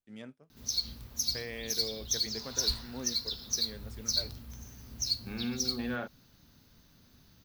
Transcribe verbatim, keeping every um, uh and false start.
conocimiento, pero que a fin de cuentas es muy importante a nivel nacional. Mm, mira.